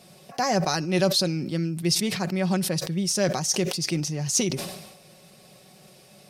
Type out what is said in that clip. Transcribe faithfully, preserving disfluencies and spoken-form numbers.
der er jeg bare netop sådan, jamen hvis vi ikke har et mere håndfast bevis, så er jeg bare skeptisk indtil jeg har set det.